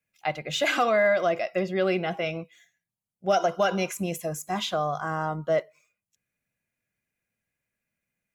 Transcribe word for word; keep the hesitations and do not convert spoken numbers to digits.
I took a shower. Like there's really nothing, what, like what makes me so special. Um, but